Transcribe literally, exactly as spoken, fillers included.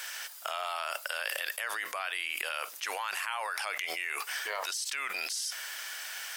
uh, uh, and everybody, uh, Juwan Howard hugging you, yeah. the students.